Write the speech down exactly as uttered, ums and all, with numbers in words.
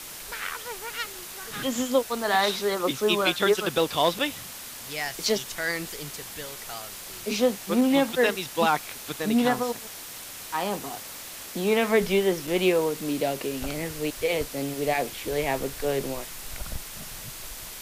This is the one that I actually have a clue. He, he, he turns into Bill Cosby? Yes, it's just, he turns into Bill Cosby. It's just, but, you but, never... But then he's black, but then he you never, I am black. You never do this video with me ducking, and if we did, then we'd actually have a good one.